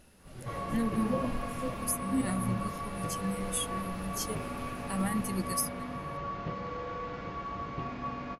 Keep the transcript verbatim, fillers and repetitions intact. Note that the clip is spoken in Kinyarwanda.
nubwo Usman avuga ko bakinisha make abandi bagasubira